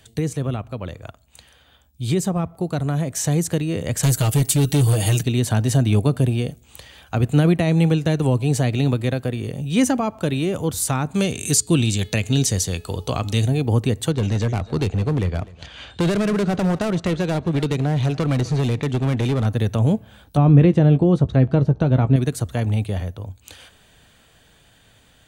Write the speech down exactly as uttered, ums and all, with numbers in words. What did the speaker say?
Stress level आपका बढ़ेगा। ये सब आपको करना है। एक्सरसाइज करिए, एक्सरसाइज काफ़ी अच्छी होती है हेल्थ के लिए। साथ ही साथ योगा करिए। अब इतना भी टाइम नहीं मिलता है तो वॉकिंग, साइकिलिंग वगैरह करिए। ये सब आप करिए और साथ में इसको लीजिए ट्रैकिंग सेशन को, तो आप देख रहे हैं कि बहुत ही अच्छा जल्दी रिजल्ट आपको देखने को मिलेगा। तो इधर मेरा वीडियो खत्म होता है। और इस टाइप से अगर आपको वीडियो देखना है हेल्थ और मेडिसिन से रिलेटेड, जो कि मैं डेली बनाते रहता हूँ, तो आप मेरे चैनल को सब्सक्राइब कर सकते हैं अगर आपने अभी तक सब्सक्राइब नहीं किया है तो।